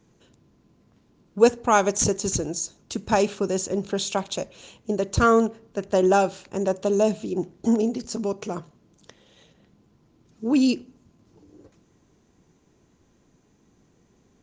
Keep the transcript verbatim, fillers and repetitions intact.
with private citizens to pay for this infrastructure in the town that they love and that they live in, in Ditsobotla. We